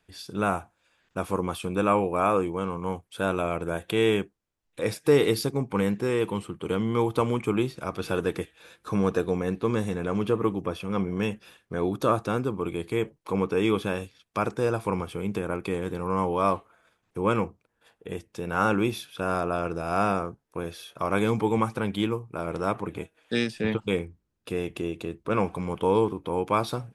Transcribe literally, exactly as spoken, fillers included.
es la, la formación del abogado y bueno, no, o sea, la verdad es que este, ese componente de consultoría a mí me gusta mucho, Luis, a pesar de que, como te comento, me genera mucha preocupación, a mí me, me gusta bastante porque es que, como te digo, o sea, es parte de la formación integral que debe tener un abogado. Y bueno, este, nada, Luis, o sea, la verdad, pues ahora quedo un poco más tranquilo, la verdad, porque Sí, sí. siento que, que, que, que, bueno, como todo, todo pasa